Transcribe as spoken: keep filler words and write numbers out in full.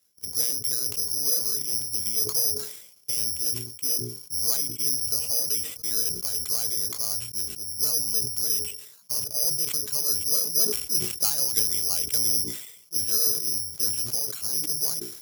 the grandparents or whoever into the vehicle and just get right into the holiday spirit by driving across this well-lit bridge of all different colors. What, what's the style going to be like? I mean, is there is there just all kinds of lights?